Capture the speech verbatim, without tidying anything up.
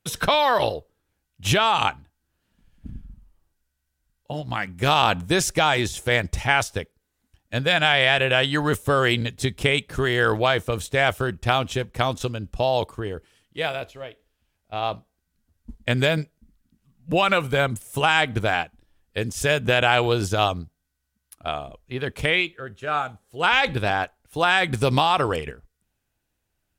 Carl. John. Oh, my God. This guy is fantastic. And then I added, uh, you're referring to Kate Creer, wife of Stafford Township Councilman Paul Creer. Yeah, that's right. Uh, and then one of them flagged that and said that I was um, uh, either Kate or John flagged that, flagged the moderator.